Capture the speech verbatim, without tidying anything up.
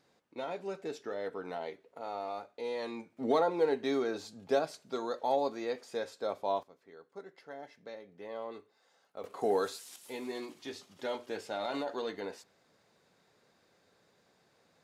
Now I've let this dry overnight, uh, and what I'm going to do is dust the, all of the excess stuff off of here. Put a trash bag down, of course, and then just dump this out. I'm not really going to